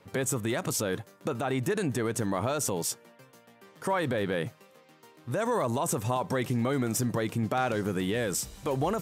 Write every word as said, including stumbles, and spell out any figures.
bit of the episode, but that he didn't do it in rehearsals. Crybaby. There were a lot of heartbreaking moments in Breaking Bad over the years, but one of